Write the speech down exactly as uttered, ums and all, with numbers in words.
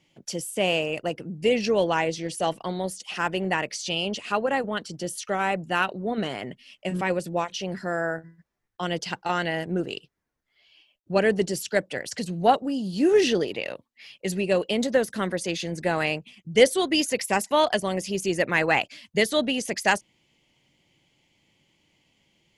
to say, like, visualize yourself almost having that exchange. How would I want to describe that woman if mm-hmm. I was watching her on a, t- on a movie? What are the descriptors? Because what we usually do is we go into those conversations going, this will be successful as long as he sees it my way. This will be successful